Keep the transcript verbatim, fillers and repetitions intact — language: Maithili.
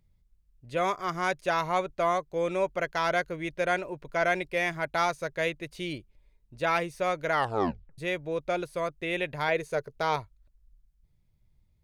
जँ अहाँ चाहब तँ कोनो प्रकारक वितरण उपकरणकेँ हटा सकैत छी जाहिसँ ग्राहक सोझे बोतलसँ तेल ढारि सकताह।